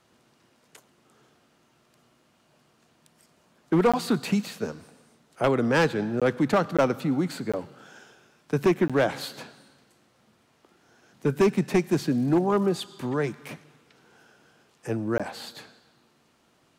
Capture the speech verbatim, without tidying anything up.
It would also teach them, I would imagine, like we talked about a few weeks ago, that they could rest, that they could take this enormous break and rest.